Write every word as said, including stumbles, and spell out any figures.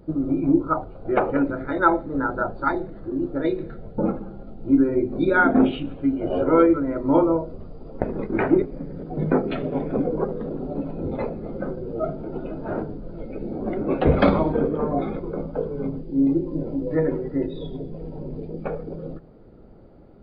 מיוחד, ואכן זה חיינל מן הדצאי, ולהתראה, ולהגיע בשבטי ישראל לאמונו, in pérec